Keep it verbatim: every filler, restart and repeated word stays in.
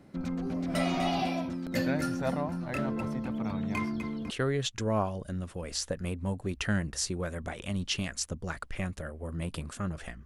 Detrás de ese cerro hay una posita para bañarse. Curious drawl in the voice that made Mowgli turn to see whether by any chance the Black Panther were making fun of him.